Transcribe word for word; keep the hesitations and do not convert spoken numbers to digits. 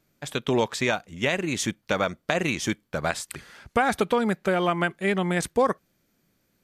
Päästötuloksia järisyttävän pärisyttävästi. Päästötoimittajallamme Eino Mies Pork